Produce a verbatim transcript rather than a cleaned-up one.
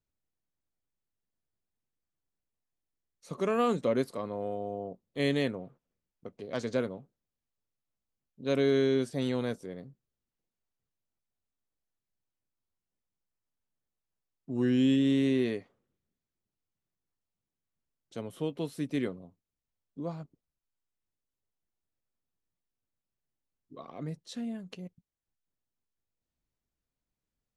桜ラウンジとあれですか、あのー、エーエヌエー の、だっけあ、違う、ジャル の ジャル 専用のやつでね。うえー。じゃあもう相当空いてるよな。うわ、うわ、めっちゃええやんけ。